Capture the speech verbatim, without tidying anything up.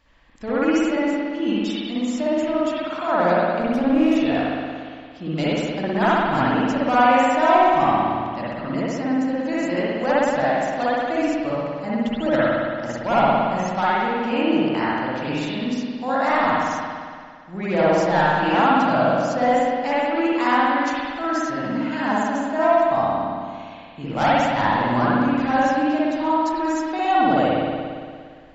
thirty cents each in central Jakarta, Indonesia. He makes enough money to buy a cell phone that permits him to visit websites like Facebook and Twitter, as well as finding gaming applications or apps. Rio Safianto says every average person has a cell phone. He likes having one because he can talk to his family.